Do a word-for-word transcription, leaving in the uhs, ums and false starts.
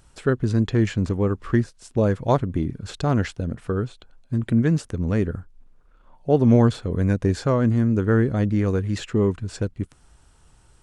Its representations of what a priest's life ought to be astonished them at first, and convinced them later. All the more so in that they saw in him the very ideal that he strove to set before